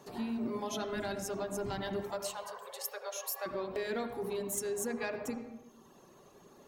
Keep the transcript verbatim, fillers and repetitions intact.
Możemy realizować zadania do dwa tysiące dwudziestego szóstego roku, więc zegar ty